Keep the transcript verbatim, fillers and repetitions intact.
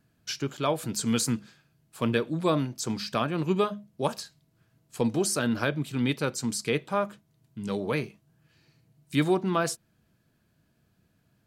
Stück laufen zu müssen. Von der U-Bahn zum Stadion rüber? What? Vom Bus einen halben Kilometer zum Skatepark? No way. Wir wurden meist